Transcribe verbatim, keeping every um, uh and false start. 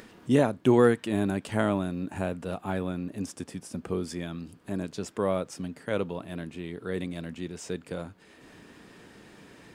Yeah, Doric and uh, Carolyn had the Island Institute Symposium, and it just brought some incredible energy, writing energy to Sitka.